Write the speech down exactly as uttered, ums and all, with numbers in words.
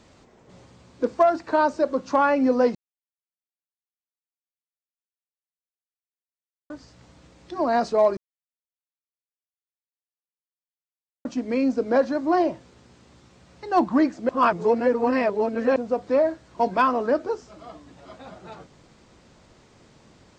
The first concept of triangulation. You don't answer all these. It means the measure of land. You know Greeks times on there one hand, on the legends up there on Mount Olympus.